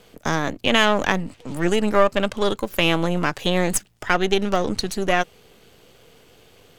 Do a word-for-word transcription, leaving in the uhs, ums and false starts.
Uh, you know, I really didn't grow up in a political family. My parents probably didn't vote until two thousand.